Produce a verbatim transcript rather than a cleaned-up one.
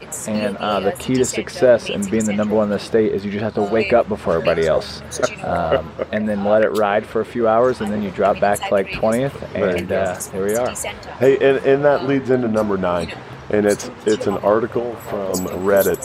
And uh, the key to success and being the number one in the state is you just have to wake up before everybody else, um, and then let it ride for a few hours, and then you drop back to like twentieth, and uh, here we are. Hey, and, and that leads into number nine, and it's it's an article from Reddit